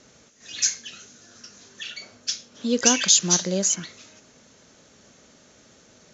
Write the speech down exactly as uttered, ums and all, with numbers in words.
яга кошмар леса